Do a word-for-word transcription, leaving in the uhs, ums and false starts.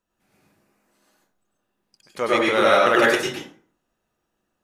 Quella, quella, quella che ti